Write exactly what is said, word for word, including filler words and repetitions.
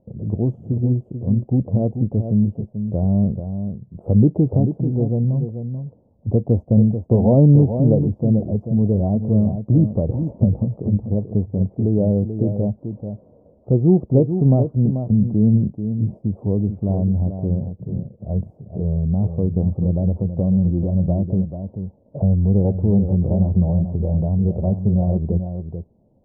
großzügig und gutherzig, dass er mich da, da vermittelt hat zu dieser Sendung. Und habe das dann bereuen müssen, weil ich dann als Moderator blieb bei der Sendung. Und ich habe das dann viele Jahre später versucht wettzumachen, indem ich sie vorgeschlagen hatte, als äh, Nachfolgerin von der leider verstorbenen Juliane Bartel, äh, Moderatorin von drei nach neun zu werden. Da haben wir dreizehn Jahre wieder